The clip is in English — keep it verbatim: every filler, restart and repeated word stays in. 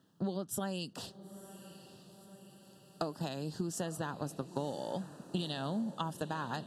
Well, it's like, okay, who says that was the goal, you know, off the bat?